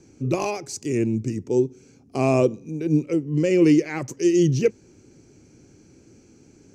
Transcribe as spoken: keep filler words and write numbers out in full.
dark-skinned people, uh, mainly Af- Egypt.